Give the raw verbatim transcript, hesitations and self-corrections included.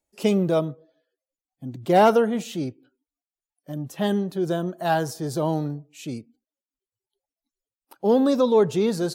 kingdom and gather His sheep and tend to them as His own sheep. Only the Lord Jesus